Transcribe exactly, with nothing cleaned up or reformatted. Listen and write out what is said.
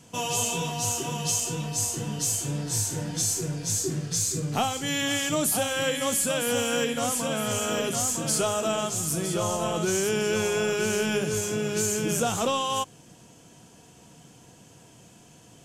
همین حسین حسینم از سرم زیاده زهرا